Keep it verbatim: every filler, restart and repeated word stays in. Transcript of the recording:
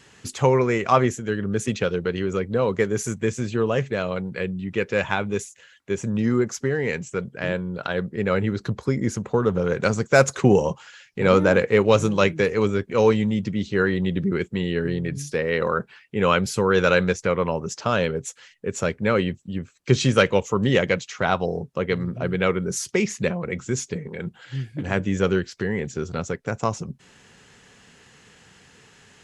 It's totally, obviously they're going to miss each other, but he was like, no, okay, this is, this is your life now. And, and you get to have this, this new experience that, and I, you know, and he was completely supportive of it. And I was like, that's cool. You know, that it, it wasn't like that. It was like, oh, you need to be here. You need to be with me, or you need to stay, or, you know, I'm sorry that I missed out on all this time. It's, it's like, no, you've, you've, cause she's like, well, for me, I got to travel. Like I'm, I've been out in this space now and existing and, and had these other experiences. And I was like, that's awesome.